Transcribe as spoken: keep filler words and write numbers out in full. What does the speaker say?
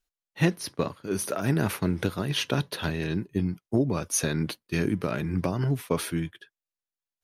Hetzbach ist einer von drei Stadtteilen in Oberzent, der über einen Bahnhof verfügt.